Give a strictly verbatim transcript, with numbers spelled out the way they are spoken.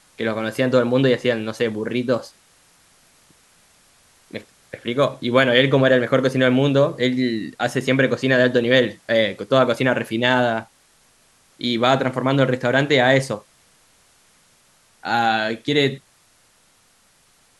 que lo conocían todo el mundo y hacían, no sé, burritos. ¿Me, me explico? Y bueno, él como era el mejor cocinero del mundo, él hace siempre cocina de alto nivel, eh, toda cocina refinada, y va transformando el restaurante a eso. A, quiere